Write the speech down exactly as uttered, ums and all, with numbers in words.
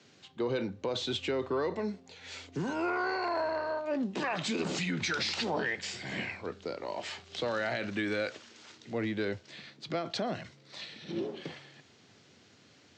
Go ahead and bust this joker open. Back to the Future strength. Rip that off. Sorry, I had to do that. What do you do? It's about time.